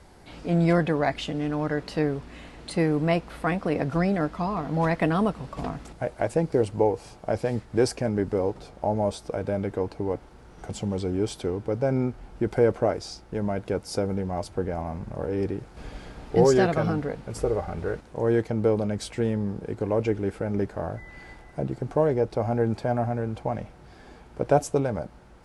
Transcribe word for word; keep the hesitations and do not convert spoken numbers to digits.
in your direction in order to to make, frankly, a greener car, a more economical car? I, I think there's both. I think this can be built almost identical to what consumers are used to, but then you pay a price. You might get seventy miles per gallon or eighty. Or instead of one hundred. Instead of one hundred. Or you can build an extreme, ecologically friendly car, and you can probably get to one hundred ten or one hundred twenty. But that's the limit.